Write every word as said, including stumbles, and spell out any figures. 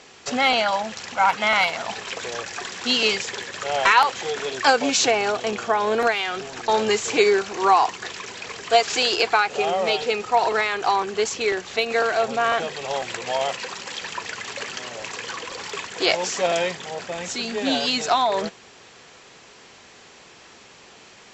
Snail right now. Okay. He is right, out sure of his shell and crawling around on this here rock. Let's see if I can right. make him crawl around on this here finger of mine. Coming home tomorrow. Right. Yes. Okay. Well, thanks See, again. He is on